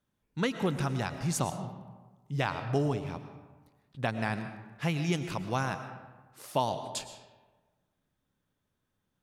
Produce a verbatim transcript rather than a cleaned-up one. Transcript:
ไม่ควรทำอย่างที่สองอย่าโบยครับดังนั้นให้เลี่ยงคำว่า fault